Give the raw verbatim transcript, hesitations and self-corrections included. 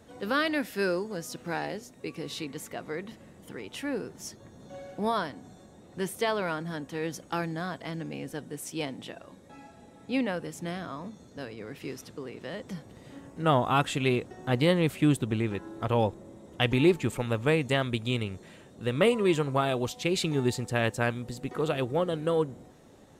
Diviner Fu was surprised because she discovered three truths. One, the Stellaron hunters are not enemies of the Xianzhou. You know this now, though you refuse to believe it. No, actually, I didn't refuse to believe it at all. I believed you from the very damn beginning. The main reason why I was chasing you this entire time is because I want to know